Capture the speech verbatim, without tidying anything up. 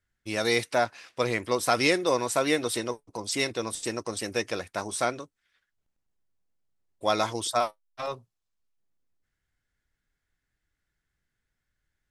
Y ya de esta, por ejemplo, sabiendo o no sabiendo, siendo consciente o no siendo consciente de que la estás usando, ¿cuál has usado?